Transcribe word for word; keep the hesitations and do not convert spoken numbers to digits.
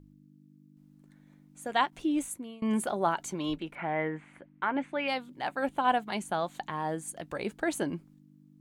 So that piece means a lot to me because honestly, I've never thought of myself as a brave person.